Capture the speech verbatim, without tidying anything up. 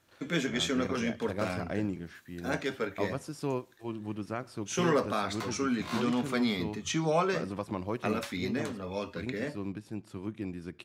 Io penso che ja, sia una cosa importante. Einige Spiele. Anche perché was ist so, wo, wo du sagst, okay, solo la pasta, solo il liquido non fa niente. Ci vuole, also, was man heute alla fine, una volta che so ein bisschen zurück in diese